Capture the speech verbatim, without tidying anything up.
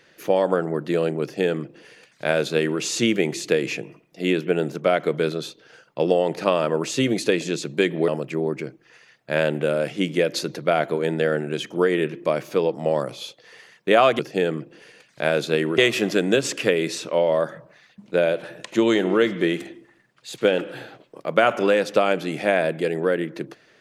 farmer, and we're dealing with him as a receiving station. He has been in the tobacco business a long time. A receiving station is just a big word in Georgia, and uh, he gets the tobacco in there, and it is graded by Philip Morris. The allegation with him as a allegations in this case are that Julian Rigby spent about the last dimes he had getting ready to